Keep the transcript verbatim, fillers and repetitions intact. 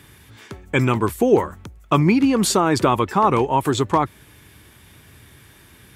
And number four, a medium-sized avocado offers approximately